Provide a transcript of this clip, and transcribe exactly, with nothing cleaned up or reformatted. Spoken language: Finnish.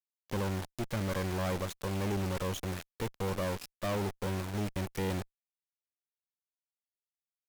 Espolen Itämeren laivaston nelinumeroisen dekooraustaulukon liikenteen